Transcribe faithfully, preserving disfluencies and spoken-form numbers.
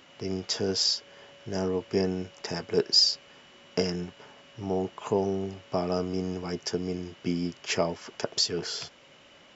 Linctus Neurobion Tablets and Mecobalamin Vitamin B twelve Capsules